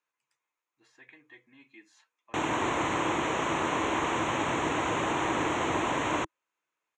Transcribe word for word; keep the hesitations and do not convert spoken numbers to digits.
The second technique is